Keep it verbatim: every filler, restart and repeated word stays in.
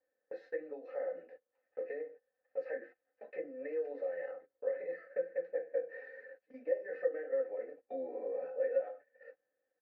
a single hand, okay? That's how fucking nails I am, right? You get your fermenter going, ooh, like that.